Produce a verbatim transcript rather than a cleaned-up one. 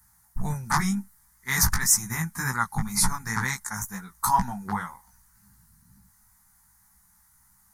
Unwin es presidente de la Comisión de Becas del Commonwealth.